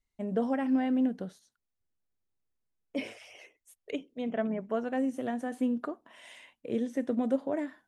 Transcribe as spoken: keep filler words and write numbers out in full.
En dos horas nueve minutos. Sí, mientras mi esposo casi se lanza a cinco, él se tomó dos horas.